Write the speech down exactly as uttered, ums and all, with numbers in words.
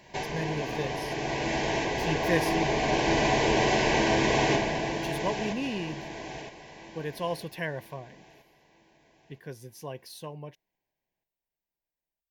many of this. Keep this here. Which is what we need, but it's also terrifying. Because it's like so much